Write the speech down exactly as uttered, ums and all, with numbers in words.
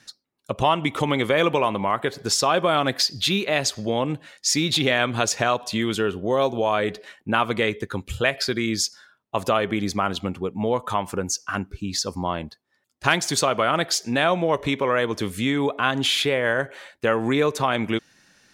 Upon becoming available on the market, the Sibionics G S one C G M has helped users worldwide navigate the complexities of diabetes management with more confidence and peace of mind. Thanks to Sibionics, now more people are able to view and share their real-time glucose